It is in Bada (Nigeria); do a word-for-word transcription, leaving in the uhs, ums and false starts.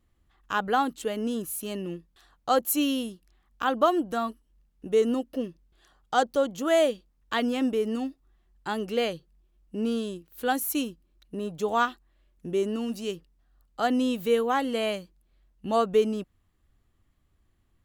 ablaoncueni sienu oti album benu kun otojue aniembenu anglais ni francis ni droit benu vie oni ve wale mo beni